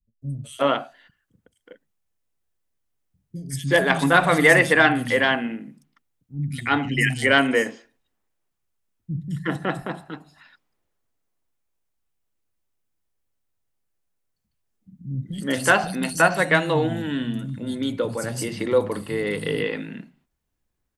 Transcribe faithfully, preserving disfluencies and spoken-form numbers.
Ah, o sea, las juntadas familiares eran, eran amplias, grandes. Me estás, me estás sacando un, un mito, por así decirlo, porque eh,